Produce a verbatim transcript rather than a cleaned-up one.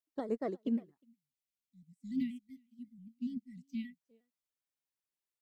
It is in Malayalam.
കളി കളിക്കുന്നില്ല.